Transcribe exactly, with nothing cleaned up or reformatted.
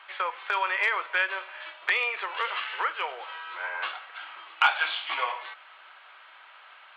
So filling the air was better than Beans' original one. Man, I just, you know.